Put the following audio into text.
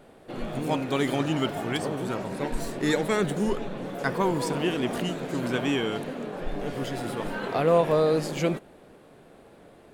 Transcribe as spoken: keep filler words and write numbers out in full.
Comprendre dans les grandes lignes votre projet, c'est le plus important. Et enfin, du coup, à quoi vont vous servir les prix que vous avez euh, empochés ce soir ? Alors, euh, je ne